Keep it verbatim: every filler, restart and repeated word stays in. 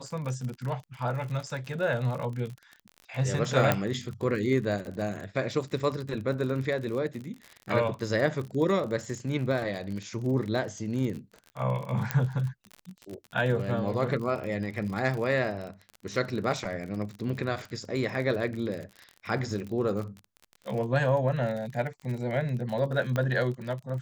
اصلا، بس بتروح تحرك نفسك كده، يا نهار ابيض، تحس يا انت باشا رايح. ماليش في الكوره، ايه ده ده ف- شفت فتره البدل اللي انا فيها دلوقتي دي؟ انا اه كنت زيها في الكوره بس سنين بقى، يعني مش شهور، لا سنين. اه آه. و- ايوه والموضوع فاهمك. كان وا- يعني كان معايا هوايه بشكل بشع، يعني انا كنت ممكن افكس اي حاجه لاجل حجز الكوره ده. والله اه، وانا انت عارف كنا زمان، ده الموضوع بدأ من بدري قوي، كنا بنلعب كوره